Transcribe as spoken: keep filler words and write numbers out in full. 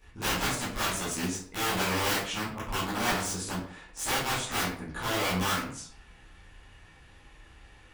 The persistent processes and their reaction upon the nervous system set our strength and color our minds.